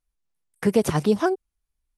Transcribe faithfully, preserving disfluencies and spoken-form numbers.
그게 자기 환